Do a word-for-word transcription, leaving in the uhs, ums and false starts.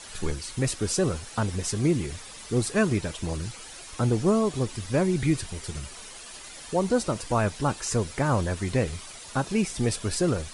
twins Miss Priscilla and Miss Amelia rose early that morning, and the world looked very beautiful to them. One does not buy a black silk gown every day. At least Miss Priscilla